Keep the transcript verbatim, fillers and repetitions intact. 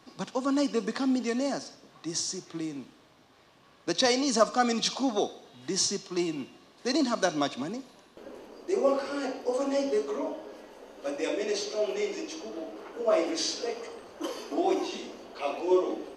But overnight, they've become millionaires. Discipline. The Chinese have come in Chikubo. Discipline. They didn't have that much money. They work hard. Overnight, they grow. But there are many strong names in Chikubo who I respect. Boji, Kagoro,